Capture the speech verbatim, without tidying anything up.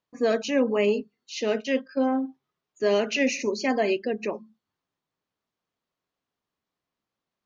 泽蛭为舌蛭科泽蛭属下的一个种。